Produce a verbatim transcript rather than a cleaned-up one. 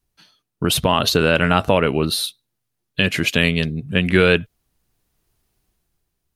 response to that. And I thought it was interesting and, and good.